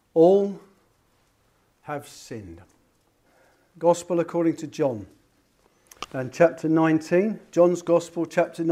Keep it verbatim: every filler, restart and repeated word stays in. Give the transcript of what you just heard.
All have sinned. Gospel according to John. And chapter nineteen, John's Gospel, chapter nineteen.